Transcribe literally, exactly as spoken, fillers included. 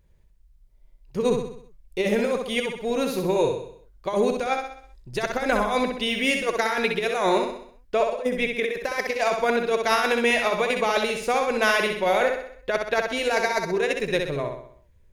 धुः, एहनो किओ पुरुष हो, कहू तऽ। जखन हम टीवी दोकान गेलहुँ तऽ ओहि विक्रेताके अपन दोकानमे अबैवाली सभ नारि पर टकटकी लगा घुरैत देखलहुँ।